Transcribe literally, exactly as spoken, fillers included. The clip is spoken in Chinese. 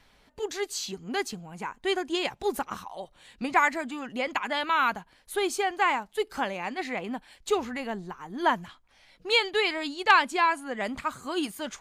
不知情的情况下，对他爹也不咋好，没啥事就连打带骂的。所以现在啊，最可怜的是谁呢？就是这个兰兰呐、啊。面对着一大家子的人，他何以自处